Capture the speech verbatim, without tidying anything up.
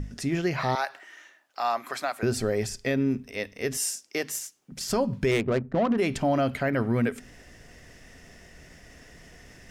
It's usually hot. Um, of course, not for this race. And it, it's it's so big. Like, going to Daytona kind of ruined it.